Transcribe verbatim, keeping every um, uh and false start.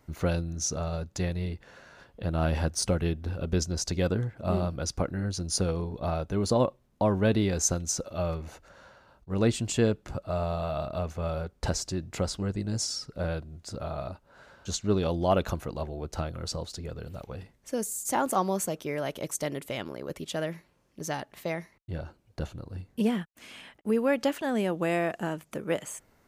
friends, uh, Danny and I had started a business together um, mm. as partners. And so uh, there was al- already a sense of relationship, uh, of uh, tested trustworthiness, and uh, just really a lot of comfort level with tying ourselves together in that way. So it sounds almost like you're like extended family with each other. Is that fair? Yeah, definitely. Yeah. We were definitely aware of the risk.